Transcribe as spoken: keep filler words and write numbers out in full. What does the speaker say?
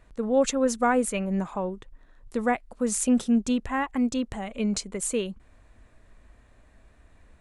The water was rising in the hold. The wreck was sinking deeper and deeper into the sea.